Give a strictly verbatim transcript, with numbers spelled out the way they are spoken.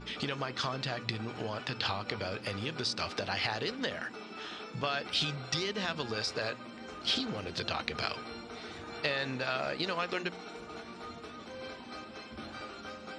You know, my contact didn't want to talk about any of the stuff that I had in there, but he did have a list that he wanted to talk about. And, uh, you know, I learned to